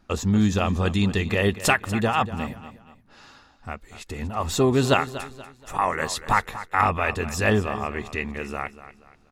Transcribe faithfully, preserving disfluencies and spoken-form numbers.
Das mühsam verdiente Geld zack wieder abnehmen. Hab ich denen auch so gesagt. Faules Pack, arbeitet selber, hab ich denen gesagt.